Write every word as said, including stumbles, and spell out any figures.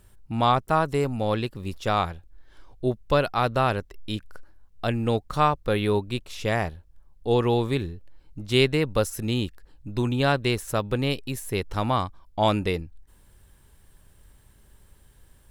माता दे मौलिक विचार उप्पर आधारत इक अनोखा प्रयोगिक शैह्‌र, ऑरोविल, जेह्‌दे बसनीक दुनिया दे सभनें हिस्सें थमां औंदे न।